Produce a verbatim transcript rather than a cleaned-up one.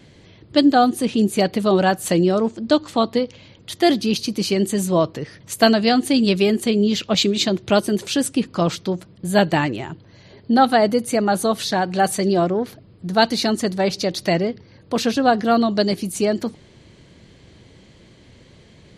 będących inicjatywą Rad Seniorów do kwoty czterdzieści tysięcy złotych, stanowiącej nie więcej niż osiemdziesiąt procent wszystkich kosztów zadania. Nowa edycja Mazowsza dla seniorów dwa tysiące dwudziesty czwarty poszerzyła grono beneficjentów